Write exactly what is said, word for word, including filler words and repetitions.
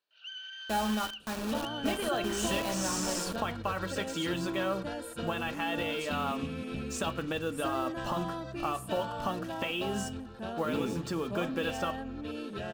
Not tiny. Maybe like six, like five or six years ago, when I had a um, self-admitted uh, punk, uh, folk punk phase, where I listened to a good bit of stuff